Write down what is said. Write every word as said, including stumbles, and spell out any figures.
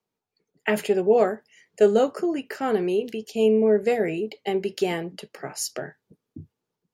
After the war, the local economy became more varied and began to prosper.